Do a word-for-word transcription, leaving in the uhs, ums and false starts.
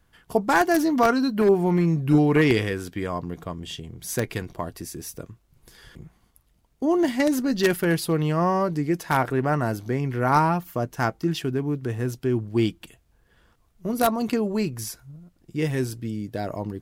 خب بعد از این وارد دومین دوره حزبی آمریکا میشیم، Second Party System. اون حزب جفرسونیا دیگه تقریبا از بین رفت و تبدیل شده بود به حزب ویگ. اون زمان که ویگز یه حزبی در آمریکا